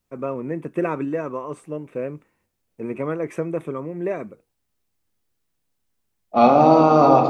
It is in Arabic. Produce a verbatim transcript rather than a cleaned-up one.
بقى وان انت تلعب اللعبه اصلا، فاهم؟ ان كمال الاجسام ده في العموم لعبه. اه